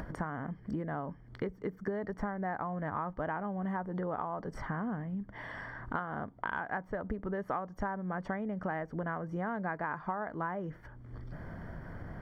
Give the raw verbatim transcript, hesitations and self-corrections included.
time, you know. It's it's good to turn that on and off, but I don't want to have to do it all the time. Um, I, I tell people this all the time in my training class. When I was young, I got hard life.